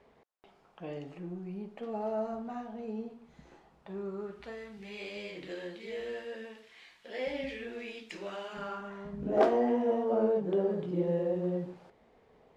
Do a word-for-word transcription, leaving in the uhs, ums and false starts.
Réjouis-toi, Marie, toute aimée de Dieu. Réjouis-toi, Mère de Dieu.